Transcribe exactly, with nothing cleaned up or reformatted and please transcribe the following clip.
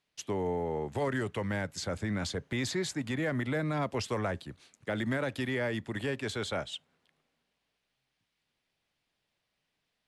στο βόρειο τομέα της Αθήνας επίσης, την κυρία Μιλένα Αποστολάκη. Καλημέρα κυρία Υπουργέ και σε εσάς.